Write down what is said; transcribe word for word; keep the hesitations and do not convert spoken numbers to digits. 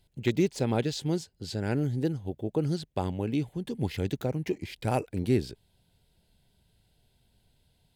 جدید سماجس منٛز زنانن ہنٛدین حقوقن ہنٛز پامٲلی ہُند مشاہدٕ کرُن چُھ اشتعال انگیز۔